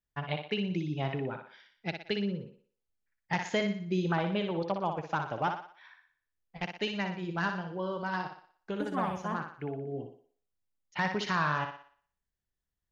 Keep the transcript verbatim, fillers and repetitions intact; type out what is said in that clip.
นาง acting ดีไงดูอะ acting accent ดีไหมไม่รู้ต้องลองไปฟังแต่ว่า acting นางดีมากนางเวอร์มากก็เลยลองสมัครดูใช่ผู้ชาย